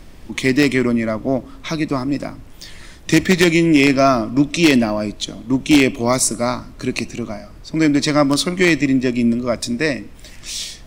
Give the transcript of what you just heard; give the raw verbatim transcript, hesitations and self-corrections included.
계대 결혼이라고 하기도 합니다. 대표적인 예가 룻기에 나와 있죠. 룻기에 보아스가 그렇게 들어가요. 성도님들, 제가 한번 설교해 드린 적이 있는 것 같은데